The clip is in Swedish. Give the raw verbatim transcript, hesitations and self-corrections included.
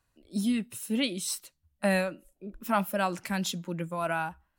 djupfryst. Eh, framförallt kanske borde vara